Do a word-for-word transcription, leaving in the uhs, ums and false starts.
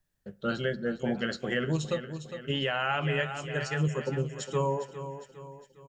Entonces, les, les- como que les cogí el gusto y ya a medida que fui creciendo fue como un gusto